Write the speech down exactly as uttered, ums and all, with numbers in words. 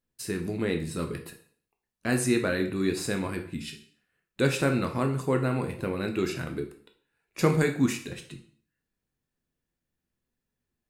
سوم الیزابت. قضیه برای دو یا سه ماه پیشه. داشتم نهار میخوردم و احتمالاً دوشنبه بود. چون پای گوشت داشتیم.